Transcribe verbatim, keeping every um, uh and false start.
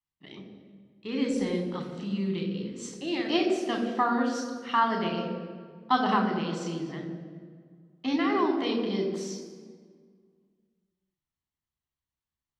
It is in a few days. And It's the first holiday of the holiday season, and I don't think it's